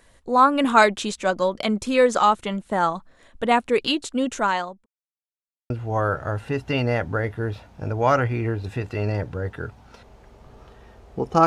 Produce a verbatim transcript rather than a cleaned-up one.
Long and hard she struggled, and tears often fell, but after each new trial... were our fifteen amp breakers, and the water heater is a fifteen amp breaker. We'll talk